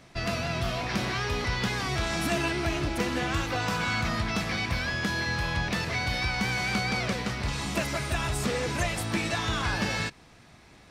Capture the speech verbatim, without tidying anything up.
De repente nada, despertarse, respirar.